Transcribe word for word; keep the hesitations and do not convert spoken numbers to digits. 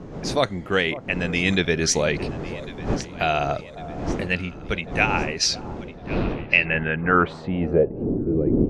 it's fucking great. And then the end of it is like, uh, and then he, but he dies. And then the nurse sees that, like,